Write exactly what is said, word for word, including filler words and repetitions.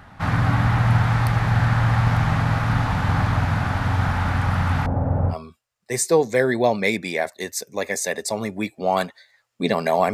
Um, they still very well may be. After it's like I said, it's only week one. We don't know. I